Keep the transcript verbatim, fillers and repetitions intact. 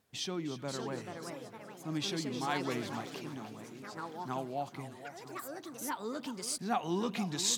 show you a better way. Let me show you my ways, my kingdom ways. And I'll walk in it. He's not looking to, He's not looking to